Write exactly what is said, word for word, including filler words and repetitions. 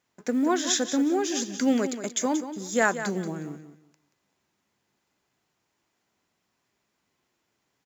А ты можешь, а ты можешь думать, о чем я думаю?